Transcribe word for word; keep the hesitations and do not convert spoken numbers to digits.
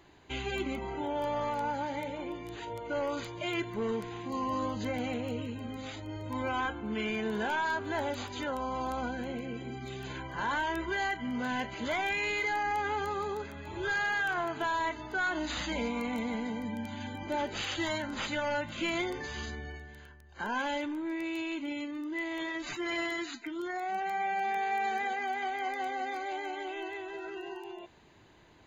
Hated boy, those April Fool days brought me loveless joys. I read my Plato, love I thought a sin, but since your kiss, I'm reading Missus Glenn.